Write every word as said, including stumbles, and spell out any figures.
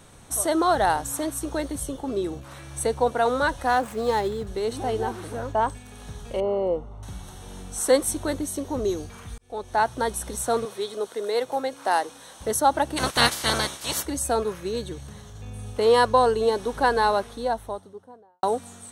Você morar cento e cinquenta e cinco mil, você compra uma casinha aí, besta aí na rua, tá? É cento e cinquenta e cinco mil. Contato na descrição do vídeo, no primeiro comentário. Pessoal, para quem não tá achando a descrição do vídeo, tem a bolinha do canal aqui, a foto do canal.